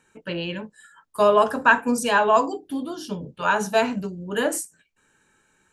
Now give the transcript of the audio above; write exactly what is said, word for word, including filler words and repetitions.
tempero, coloca para cozinhar logo tudo junto, as verduras